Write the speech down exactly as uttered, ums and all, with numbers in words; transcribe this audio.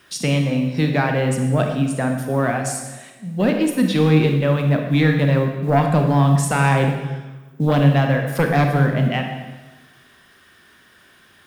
understanding who God is and what he's done for us. What is the joy in knowing that we are going to walk alongside one another forever and ever?